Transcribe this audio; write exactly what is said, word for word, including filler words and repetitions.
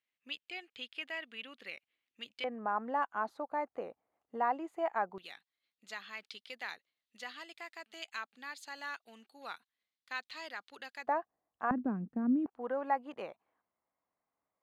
ᱢᱤᱫᱴᱮᱱ ᱴᱷᱤᱠᱟᱹᱫᱟᱨ ᱵᱤᱨᱩᱫᱽ ᱨᱮ ᱢᱤᱫᱴᱮᱱ ᱢᱟᱢᱞᱟ ᱟᱥᱚᱠᱟᱭᱛᱮ ᱞᱟᱹᱞᱤᱥᱮ ᱟᱹᱜᱩᱭᱟ, ᱡᱟᱦᱟᱸᱭ ᱴᱷᱤᱠᱟᱹᱫᱟᱨ ᱡᱟᱦᱟᱸ ᱞᱮᱠᱟ ᱠᱟᱛᱮ ᱟᱯᱱᱟᱨ ᱥᱟᱞᱟᱜ ᱩᱱᱠᱩᱣᱟᱜ ᱠᱟᱛᱷᱟᱭ ᱨᱟᱹᱯᱩᱫ ᱟᱠᱟᱫᱟ ᱟᱨᱵᱟᱝ ᱠᱟᱹᱢᱤ ᱯᱩᱨᱟᱹᱣ ᱞᱟᱹᱜᱤᱫ ᱮ